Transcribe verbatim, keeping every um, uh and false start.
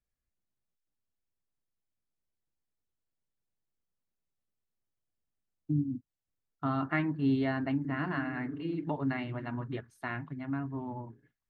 Ừ. Ờ, anh thì à, đánh giá là cái bộ này gọi là một điểm sáng của nhà Marvel.